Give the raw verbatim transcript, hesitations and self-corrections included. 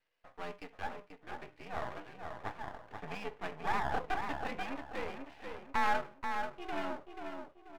Like it's not, like it's not a big deal. To me, it's like, wow, you say, uh, uh, you know, you know,